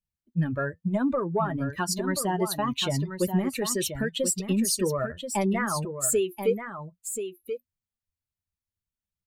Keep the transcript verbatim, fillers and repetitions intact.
Number number one number, in customer satisfaction in customer with satisfaction mattresses purchased in store. And now save and now save